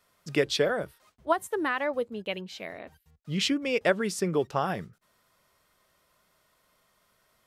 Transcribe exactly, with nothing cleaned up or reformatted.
Get Sheriff. What's the matter with me getting Sheriff? You shoot me every single time.